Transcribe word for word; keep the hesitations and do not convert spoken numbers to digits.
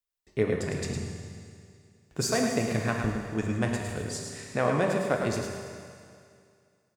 irritating. The same thing can happen with metaphors. Now, a metaphor is